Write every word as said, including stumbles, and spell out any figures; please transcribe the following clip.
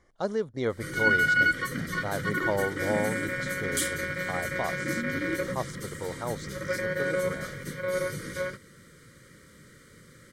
I lived near Victoria Station, and I recall long excursions by bus to the hospitable houses of the literary.